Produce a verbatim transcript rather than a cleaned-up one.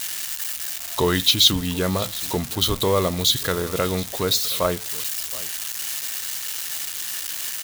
Koichi Sugiyama compuso toda la música de Dragon Quest cinco.